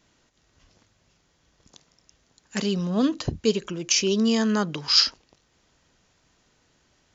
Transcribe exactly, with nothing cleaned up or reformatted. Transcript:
ремонт переключения на душ